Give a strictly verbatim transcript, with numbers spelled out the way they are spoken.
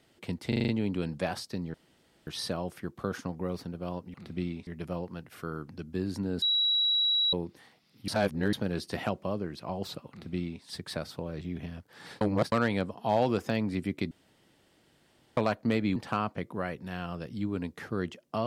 continuing to invest in your, yourself, your personal growth and development, to be your development for the business. So your side of nourishment is to help others also to be successful as you have. I'm wondering, of all the things, if you could select maybe one topic right now that you would encourage others